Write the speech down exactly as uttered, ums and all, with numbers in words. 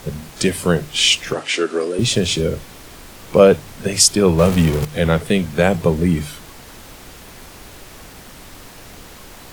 a different structured relationship, but they still love you. And I think that belief